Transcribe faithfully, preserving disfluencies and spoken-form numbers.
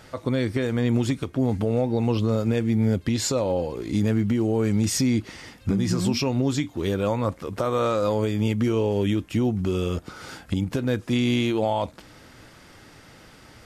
Ako nekada meni muzika puno pomogla, možda ne bi napisao i ne bi bio u ovoj emisiji da nisam mm-hmm. slušao muziku, jer ona tada ovaj, nije bio YouTube, internet i o,